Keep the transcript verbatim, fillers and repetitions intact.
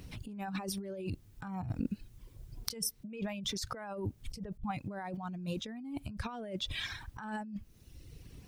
you know, has really um, just made my interest grow to the point where I want to major in it in college. Um,